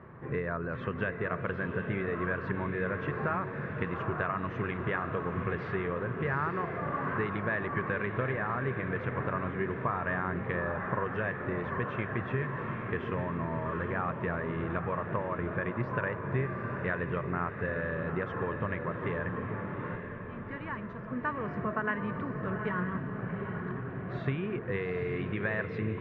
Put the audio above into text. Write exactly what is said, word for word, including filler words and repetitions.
e a soggetti rappresentativi dei diversi mondi della città, che discuteranno sull'impianto complessivo del piano, dei livelli più territoriali che invece potranno sviluppare anche progetti specifici che sono legati ai laboratori per i distretti e alle giornate di ascolto nei quartieri. In teoria in ciascun tavolo si può parlare di tutto il piano? Sì, e i diversi